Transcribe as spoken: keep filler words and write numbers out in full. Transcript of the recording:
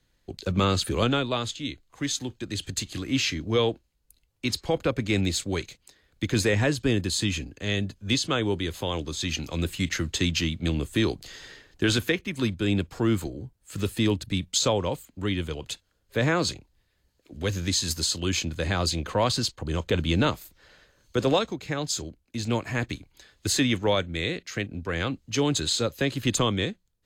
of Marsfield. I know last year Chris looked at this particular issue. Well, it's popped up again this week because there has been a decision, and this may well be a final decision on the future of T G Milner Field. There's effectively been approval for the field to be sold off, redeveloped for housing. Whether this is the solution to the housing crisis, probably not going to be enough. But the local council is not happy. The City of Ryde Mayor, Trenton Brown, joins us. Uh, thank you for your time, Mayor.